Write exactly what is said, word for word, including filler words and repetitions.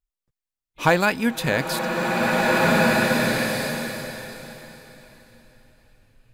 Highlight your text